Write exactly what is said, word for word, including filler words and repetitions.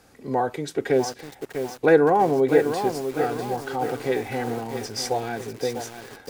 markings because, markings because later on when we get into uh, the more complicated hammer-ons and slides and things